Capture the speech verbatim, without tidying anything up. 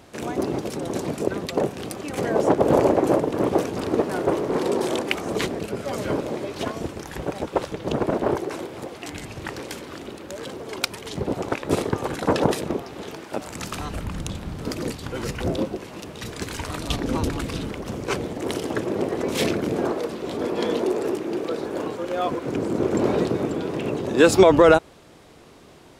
This is my brother.